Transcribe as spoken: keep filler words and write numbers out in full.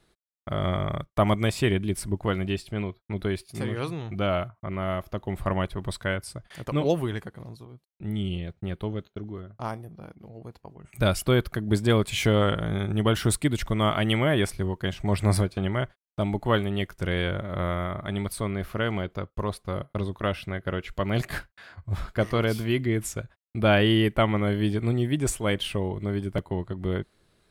Там одна серия длится буквально десять минут. Ну, то есть... Серьезно? Ну, да, она в таком формате выпускается. Это ну, ОВА или как она называется? Нет, нет, ОВА — это другое. А, нет, да, ОВА — это побольше. Да, стоит как бы сделать еще небольшую скидочку на аниме, если его, конечно, можно назвать аниме. Там буквально некоторые э, анимационные фреймы, это просто разукрашенная, короче, панелька, которая двигается. Да, и там она в виде, ну, не в виде слайд-шоу, но в виде такого как бы